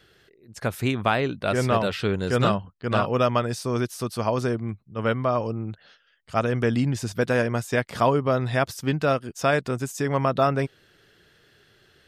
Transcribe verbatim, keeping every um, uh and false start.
ins Café, weil das genau, Wetter schön ist. Genau, ne? genau. Ja. Oder man ist so, sitzt so zu Hause im November und gerade in Berlin ist das Wetter ja immer sehr grau über den Herbst-Winter-Zeit. Dann sitzt du irgendwann mal da und denkst,